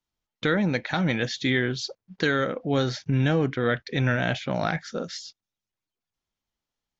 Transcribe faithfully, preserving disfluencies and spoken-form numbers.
During the communist years, there was no direct international access.